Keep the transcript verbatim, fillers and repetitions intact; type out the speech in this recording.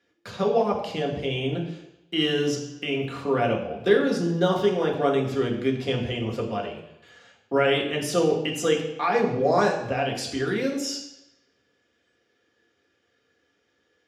Co-op campaign is incredible. There is nothing like running through a good campaign with a buddy, right? And so it's like, I want that experience.